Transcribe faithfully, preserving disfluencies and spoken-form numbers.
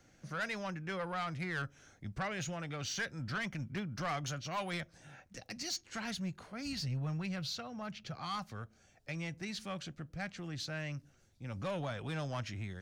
for anyone to do around here. You probably just want to go sit and drink and do drugs. That's all we have. It just drives me crazy when we have so much to offer, and yet these folks are perpetually saying, you know, go away. We don't want you here.